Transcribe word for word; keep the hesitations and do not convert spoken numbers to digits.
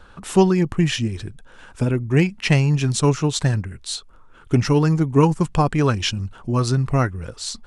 fully appreciated that a great change in social standards, controlling the growth of population, was in progress,